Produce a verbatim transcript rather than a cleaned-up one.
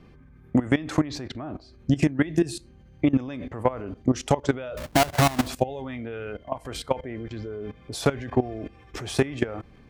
within twenty-six months. You can read this in the link provided, which talks about outcomes following the arthroscopy, which is a, a surgical procedure